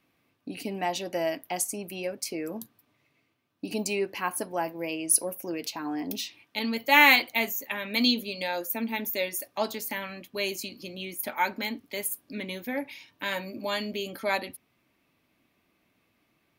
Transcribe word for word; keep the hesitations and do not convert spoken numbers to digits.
You can measure the S C V O two. You can do passive leg raise or fluid challenge. And with that, as uh, many of you know, sometimes there's ultrasound ways you can use to augment this maneuver, um, one being carotid